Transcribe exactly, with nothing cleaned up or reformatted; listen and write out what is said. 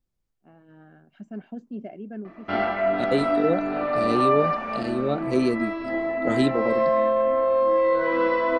آه، حسن حسني تقريبا، وفي فيلم ايوه ايوه ايوه، هي دي رهيبه برضه.